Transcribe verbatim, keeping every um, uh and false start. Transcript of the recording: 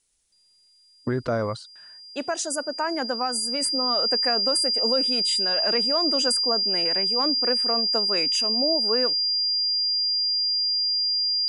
Вітаю вас. І перше запитання до вас, звісно, таке досить логічне. Регіон дуже складний, регіон прифронтовий. Чому ви